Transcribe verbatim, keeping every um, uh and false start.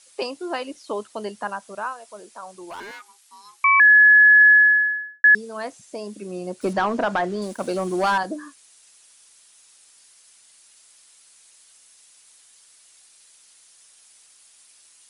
Tento usar ele solto quando ele tá natural, né? Quando ele tá ondulado. E não é sempre, menina, porque dá um trabalhinho, cabelo ondulado.